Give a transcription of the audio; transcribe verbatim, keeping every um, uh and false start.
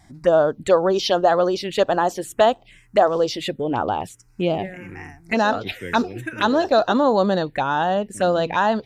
the duration of that relationship. And I suspect that relationship will not last. Yeah. yeah. Amen. And I'm, I'm, I'm like a, I'm a woman of God. So like, I'm,